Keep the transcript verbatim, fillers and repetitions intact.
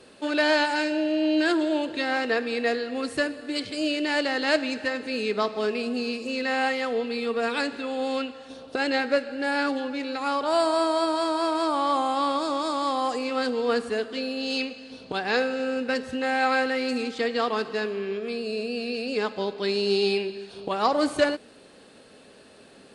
لولا أنه كان من المسبحين للبث في بطنه إلى يوم يبعثون فنبذناه بالعراء وهو سقيم وأنبتنا عليه شجرة من يقطين وأرسل